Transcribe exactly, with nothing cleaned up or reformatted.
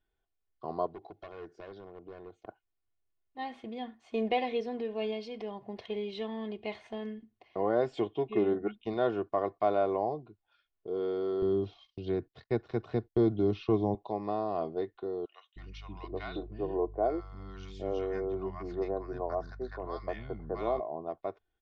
On m'a beaucoup parlé de ça et j'aimerais bien le faire. Ah, c'est bien. C'est une belle raison de voyager, de rencontrer les gens, les personnes. Ouais, surtout que le Que- Burkina, je parle pas la langue. Euh, j'ai très très très peu de choses en commun avec euh, leur culture leur locale. culture locale. Euh, je suis, je viens du Euh, je suis, je Nord-Afrique, viens on du n'est pas très Nord-Afrique, on très on n'est pas loin, très mais très euh, loin, voilà. on n'a pas